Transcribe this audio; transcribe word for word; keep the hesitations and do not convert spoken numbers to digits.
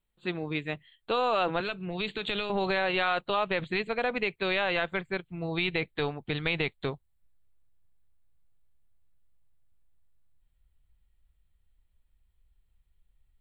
सी movies हैं। तो अ, मतलब मूवीज तो चलो हो गया, या तो आप वेब सीरीज वगैरह भी देखते हो, या या फिर सिर्फ मूवी देखते हो, फिल्में ही देखते हो?